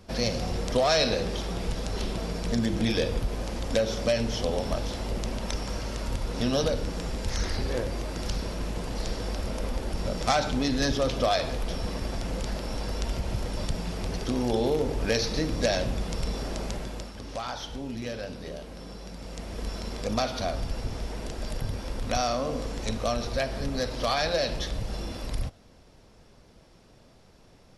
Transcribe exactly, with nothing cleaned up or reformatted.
Toilet in the village, they spend so much. You know that? Yeah. The first business was toilet. To restrict them to pass school here and there, they must have. Now, in constructing the toilet,